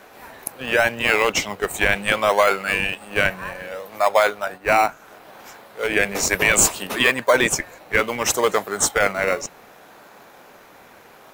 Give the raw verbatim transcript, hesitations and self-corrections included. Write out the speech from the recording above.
Я не Родченков, я не Навальный, я не Навальная, я, я не Зеленский, я не политик. Я думаю, что в этом принципиальная разница.